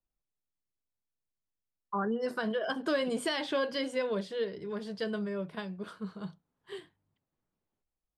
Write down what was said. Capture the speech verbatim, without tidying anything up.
哦，你反正，嗯，对你现在说这些，我是我是真的没有看过。